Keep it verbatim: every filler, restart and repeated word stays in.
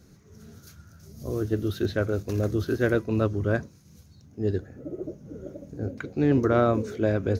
और ये दूसरी साइड का कुंदा, दूसरी साइड का कुंदा पूरा है। ये देखो कितनी बड़ा स्लैब है।